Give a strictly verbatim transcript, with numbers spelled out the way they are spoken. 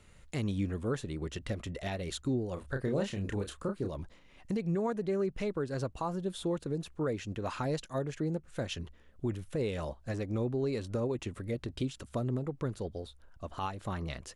Any university which attempted to add a school of percussion to its curriculum and ignored the daily papers as a positive source of inspiration to the highest artistry in the profession would fail as ignobly as though it should forget to teach the fundamental principles of high finance.